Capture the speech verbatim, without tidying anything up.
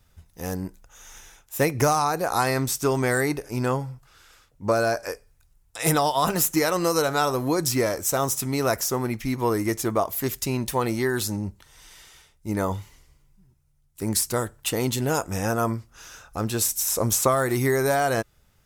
And thank God I am still married, you know, but I, in all honesty, I don't know that I'm out of the woods yet. It sounds to me like so many people, they get to about fifteen, twenty years and, you know, things start changing up, man. I'm, I'm just, I'm sorry to hear that. And